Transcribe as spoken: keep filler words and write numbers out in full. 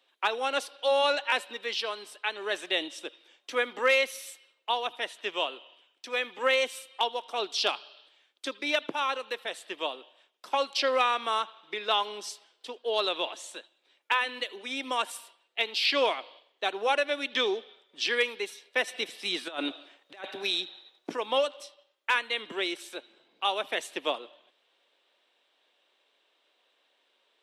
I want us all as Nivisians and residents to embrace our festival, to embrace our culture, to be a part of the festival. Culturama belongs to all of us. And we must ensure that whatever we do during this festive season, that we promote and embrace our festival.